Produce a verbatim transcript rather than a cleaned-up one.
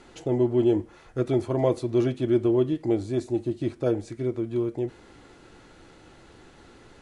Мы будем эту информацию до жителей доводить, мы здесь никаких тайм секретов делать не будем.